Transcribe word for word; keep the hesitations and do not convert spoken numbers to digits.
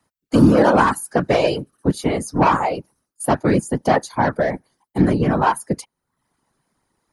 The Unalaska Bay, which is wide, separates the Dutch harbor and the Unalaska Territory.